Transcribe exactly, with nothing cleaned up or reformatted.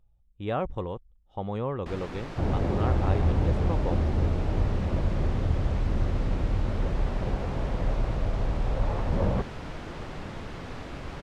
ইয়াৰ ফলত সময়ৰ লগে লগে আপোনাৰ আয় যথেষ্ট কম হ'ব।